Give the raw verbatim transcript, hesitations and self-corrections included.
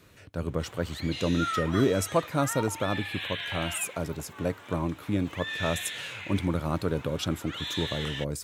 Darüber spreche ich mit Dominik Jaleux. Er ist Podcaster des Barbecue-Podcasts, also des Black, Brown, Queeren Podcasts und Moderator der Deutschlandfunk-Kulturreihe Voice